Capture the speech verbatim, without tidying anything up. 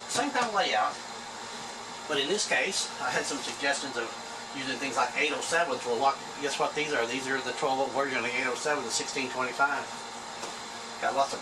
Same kind of layout, but in this case, I had some suggestions of using things like eight oh sevens. Well, look, guess what these are? These are the twelve volt version of the eight oh seven, the sixteen twenty-five. Got lots of